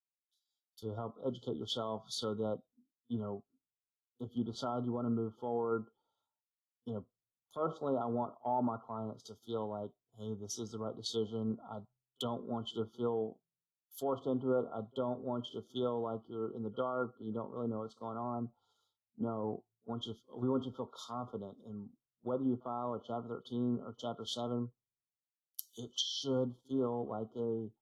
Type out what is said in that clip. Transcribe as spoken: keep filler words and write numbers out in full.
to help educate yourself so that, you know, if you decide you want to move forward, you know, personally, I want all my clients to feel like, hey, this is the right decision. I don't want you to feel forced into it. I don't want you to feel like you're in the dark and you don't really know what's going on. No, want you, we want you to feel confident in whether you file a Chapter thirteen or Chapter seven. It should feel like a